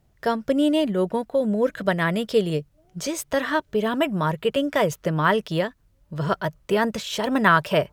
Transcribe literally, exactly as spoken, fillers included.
Company ने लोगों को मूर्ख बनाने के लिए जिस तरह पिरामिड मार्केटिंग का इस्तेमाल किया वह अत्यंत शर्मनाक है।